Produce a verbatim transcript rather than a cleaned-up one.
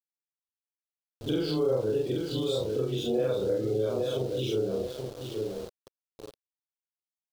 Deux joueurs de l'effectif sont originaires de l'agglomération Dijonnaise.